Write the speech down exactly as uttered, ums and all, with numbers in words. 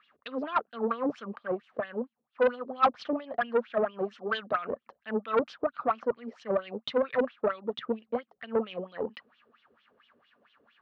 is not a mountain place, friends, so the lobstermen and the sailors lived on it, and boats were constantly sailing to and fro between it and the mainland.